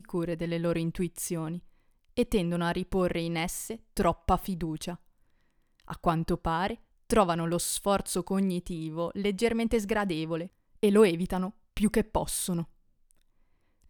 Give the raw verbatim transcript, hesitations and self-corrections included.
sicure delle loro intuizioni e tendono a riporre in esse troppa fiducia. A quanto pare trovano lo sforzo cognitivo leggermente sgradevole e lo evitano più che possono.